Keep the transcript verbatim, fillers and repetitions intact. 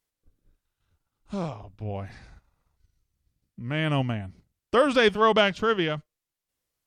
Oh, boy. Man, oh, man. Thursday Throwback Trivia.